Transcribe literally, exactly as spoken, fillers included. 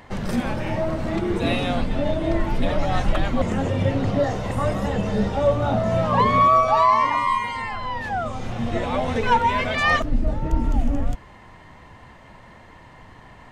Damn. Camera, camera. I want to get the M X.